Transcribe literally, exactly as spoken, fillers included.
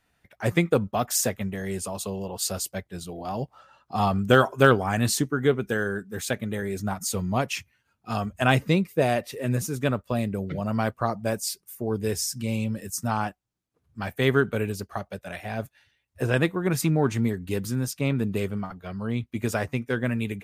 I think the Bucks secondary is also a little suspect as well. Um, their their line is super good, but their their secondary is not so much. Um, and I think that, and this is going to play into one of my prop bets for this game. It's not my favorite, but it is a prop bet that I have. Is I think we're going to see more Jahmyr Gibbs in this game than David Montgomery, because I think they're going to need a